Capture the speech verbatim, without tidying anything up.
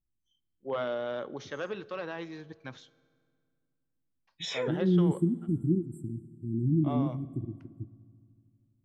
و... والشباب اللي طالع ده عايز يثبت نفسه، لا فبحسه. الفلوس مفروض الصراحة، يعني هم بيعملوا اه. حاجات كتير.